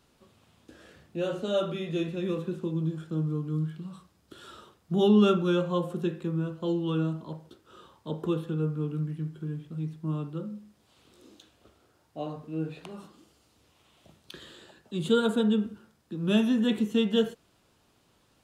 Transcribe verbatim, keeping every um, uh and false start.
Ja saabii de jos sonu yükselmiyormuşlar. Molla ya hafız ekeme, hallaya, apra selamıyordum bizim köleşler İsmail'den. Arkadaşlar. İnşallah efendim menzildeki secde